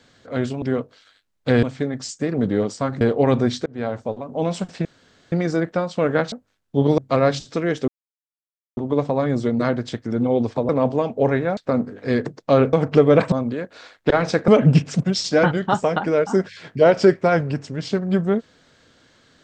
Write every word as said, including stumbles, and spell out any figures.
Arizona diyor, e, Phoenix değil mi diyor. Sanki e, orada işte bir yer falan. Ondan sonra filmi izledikten sonra gerçekten Google araştırıyor işte. Google'a falan yazıyor nerede çekildi, ne oldu falan. Ablam oraya işte, e, aralıkla beraber diye gerçekten gitmiş. Yani diyor ki sanki dersin gerçekten gitmişim gibi.